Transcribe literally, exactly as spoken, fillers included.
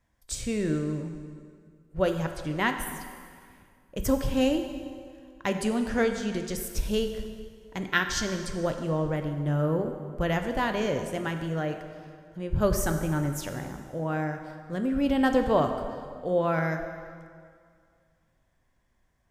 to what you have to do next. It's okay. I do encourage you to just take an action into what you already know, whatever that is. It might be like, let me post something on Instagram, or let me read another book, or